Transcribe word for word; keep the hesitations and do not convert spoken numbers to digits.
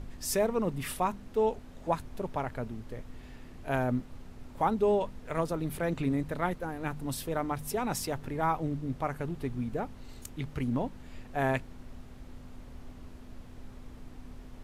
servono di fatto quattro paracadute. Um, quando Rosalind Franklin entrerà in atmosfera marziana si aprirà un, un paracadute guida, il primo, eh,